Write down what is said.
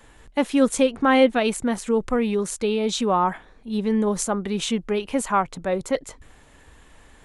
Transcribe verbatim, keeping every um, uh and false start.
If you'll take my advice, Miss Roper, you'll stay as you are, even though somebody should break his heart about it.